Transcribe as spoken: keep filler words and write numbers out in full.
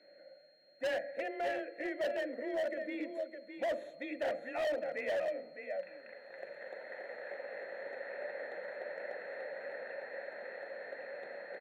Der Himmel über dem Ruhrgebiet muss wieder blau werden.